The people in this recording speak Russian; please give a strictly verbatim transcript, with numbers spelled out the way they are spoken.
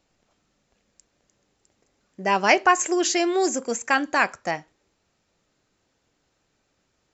давай послушаем музыку с контакта